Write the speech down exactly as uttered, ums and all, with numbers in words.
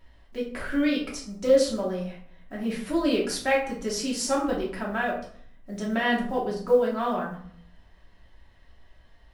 They creaked dismally, and he fully expected to see somebody come out and demand what was going on.